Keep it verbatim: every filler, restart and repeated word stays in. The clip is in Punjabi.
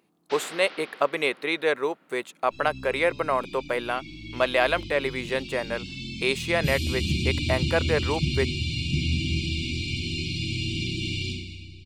ਉਸਨੇ ਇੱਕ ਅਭਿਨੇਤਰੀ ਦੇ ਰੂਪ ਵਿੱਚ ਆਪਣਾ ਕਰੀਅਰ ਬਣਾਉਣ ਤੋਂ ਪਹਿਲਾਂ ਮਲਿਆਲਮ ਟੈਲੀਵਿਜ਼ਨ ਚੈਨਲ ਏਸ਼ੀਆਨੇਟ ਵਿੱਚ ਇੱਕ ਐਂਕਰ ਦੇ ਰੂਪ ਵਿੱਚ